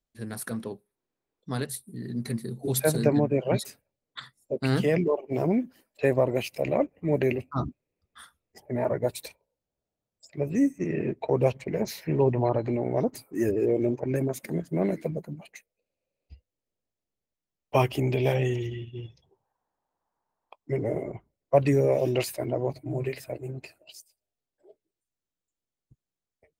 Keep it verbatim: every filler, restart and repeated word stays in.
እናስቀምጠው ማለት እንትን ሆስት ሞዴል ራይት ኦኬል ኦር ምናምን ሴቭ አድርጋችኋል ሞዴሉን እኔ አረጋችሁት ስለዚህ ኮዳችሁ ላይ ሎድ ማድረግ ነው ማለት የሆነ እንትን ላይ ማስቀመጥ ነው አይተበቀባችሁ ባኪንድ ላይ ምን what do you understand about model serving first